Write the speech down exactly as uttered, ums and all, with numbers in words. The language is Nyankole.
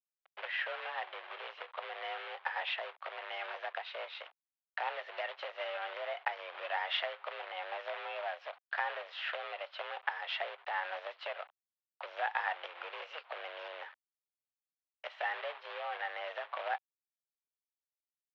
bushuma aha diguri ikumi n'emwe aha shaha ikumi n'emwe z'akasheeshe kandi zigaruke zeeyongere ahaiguru aha shaha ikumi n'emwe z'omwebazyo kandi zishumire kimwe aha shaha itaano z'ekiro kuza aha diguri ikumi n'ina. Esande egi yoona neeza kuba